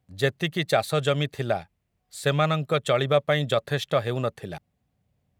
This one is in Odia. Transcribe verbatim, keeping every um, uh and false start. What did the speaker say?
ଯେତିକି ଚାଷଜମି ଥିଲା, ସେମାନଙ୍କ ଚଳିବା ପାଇଁ ଯଥେଷ୍ଟ ହେଉ ନ ଥିଲା ।